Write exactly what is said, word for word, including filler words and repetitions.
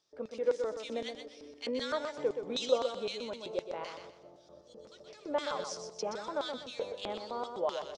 computer for a few minutes and not have to re-log in when you get back. Put your mouse down onto the analog wire